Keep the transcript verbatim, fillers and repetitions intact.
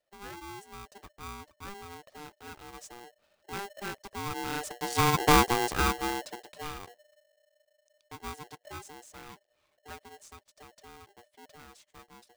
It was a depressing sight, but it seemed to tell of futile struggles